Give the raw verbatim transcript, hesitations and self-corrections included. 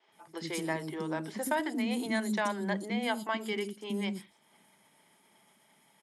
farklı şeyler diyorlar. Bu sefer de neye inanacağını, ne ne yapman gerektiğini